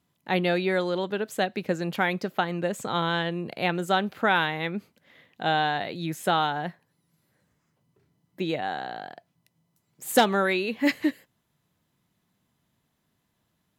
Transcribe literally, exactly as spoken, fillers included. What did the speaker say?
I know you're a little bit upset because in trying to find this on Amazon Prime, uh, you saw the uh, summary.